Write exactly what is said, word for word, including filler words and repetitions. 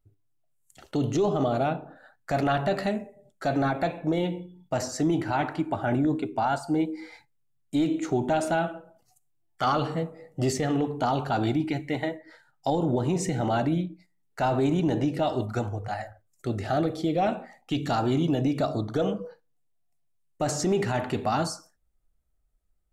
तो जो हमारा कर्नाटक है, कर्नाटक में पश्चिमी घाट की पहाड़ियों के पास में एक छोटा सा ताल है जिसे हम लोग ताल कावेरी कहते हैं, और वहीं से हमारी कावेरी नदी का उद्गम होता है। तो ध्यान रखिएगा कि कावेरी नदी का उद्गम पश्चिमी घाट के पास